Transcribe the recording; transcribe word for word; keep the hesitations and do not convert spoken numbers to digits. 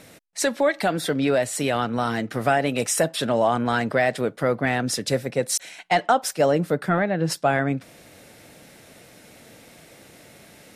Support comes from U S C Online, providing exceptional online graduate programs, certificates, and upskilling for current and aspiring